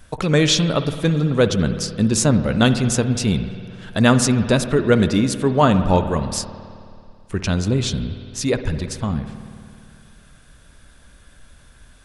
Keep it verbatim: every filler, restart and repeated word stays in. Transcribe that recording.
Proclamation of the Finland Regiment in December nineteen seventeen, announcing desperate remedies for wine pogroms. For translation, see Appendix five.